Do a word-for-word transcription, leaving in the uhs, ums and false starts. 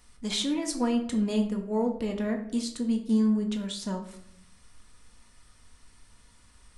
The surest way to make the world better is to begin with yourself.